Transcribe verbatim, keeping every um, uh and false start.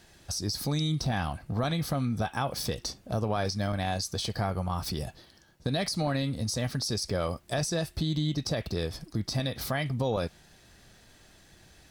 is fleeing town, running from the outfit, otherwise known as the Chicago Mafia. The next morning in San Francisco, S F P D detective Lieutenant Frank Bullitt